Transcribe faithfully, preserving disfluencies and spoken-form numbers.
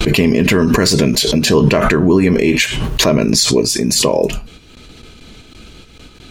became interim president until Doctor William H. Clemens was installed.